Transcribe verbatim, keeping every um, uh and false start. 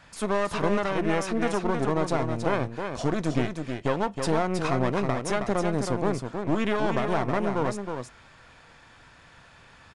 수가 다른 나라에 비해 상대적으로 늘어나지 않는데 거리두기, 영업 제한 강화는 맞지 않다라는 해석은 오히려 말이 안 맞는 것 같습니다.